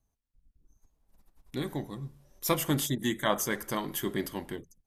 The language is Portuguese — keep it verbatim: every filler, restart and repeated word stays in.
Não, eu concordo. Sabes quantos sindicatos é que estão? Desculpa interromper.